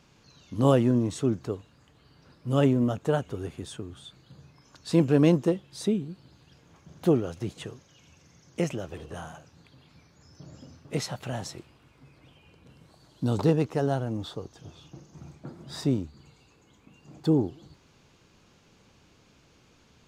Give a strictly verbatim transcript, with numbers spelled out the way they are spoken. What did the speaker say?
No hay un insulto, no hay un maltrato de Jesús. Simplemente, sí, tú lo has dicho, es la verdad. Esa frase nos debe calar a nosotros. Sí, tú